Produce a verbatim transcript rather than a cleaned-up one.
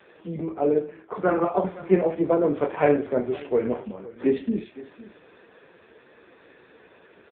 schieben alle, gucken dann mal aus, gehen auf die Wanne und verteilen das ganze Streu nochmal. Richtig.